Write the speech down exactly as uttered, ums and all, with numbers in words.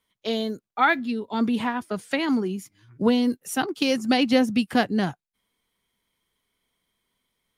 and argue on behalf of families when some kids may just be cutting up.